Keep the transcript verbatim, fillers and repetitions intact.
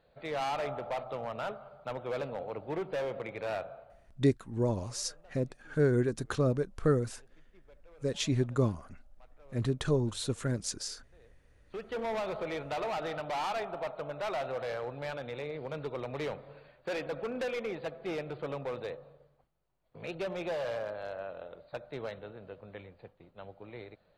ஆராய்ந்து பார்த்தோமானால் நமக்கு விளங்கும் ஒரு குரு தேவைப்படுகிறார். Dick Ross had heard at the club at Perth that she had gone and had told Sir Francis. சூட்சமமாக சொல்லியிருந்தாலும் அதை நம்ம ஆராய்ந்து பார்த்தோம் என்றால் அதோட உண்மையான நிலையை உணர்ந்து கொள்ள முடியும். சரி, இந்த குண்டலினி சக்தி என்று சொல்லும் பொழுது மிக மிக சக்தி வாய்ந்தது இந்த குண்டலினி சக்தி நமக்குள்ளே இருக்கு.